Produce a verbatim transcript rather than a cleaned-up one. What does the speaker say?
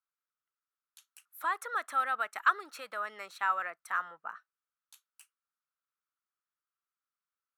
Fatima Taura bata amince da wannan shawarar tamu ba.